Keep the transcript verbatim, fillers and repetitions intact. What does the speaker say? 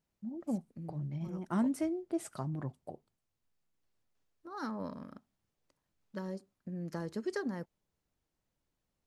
モロッコうん、モロッね。安コ。全ですか、モロッコ？まあ、大、うん、大丈夫じゃない